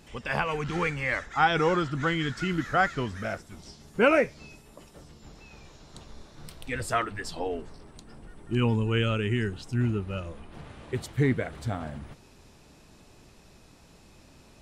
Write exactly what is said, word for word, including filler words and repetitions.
What the hell are we doing here? I had orders to bring you a team to crack those bastards. Billy! Get us out of this hole. The only way out of here is through the valley. It's payback time.